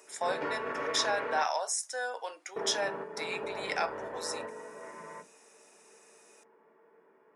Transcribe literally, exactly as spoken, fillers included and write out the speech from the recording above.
folgenden Duce d'Aoste und Duce degli Abruzzi.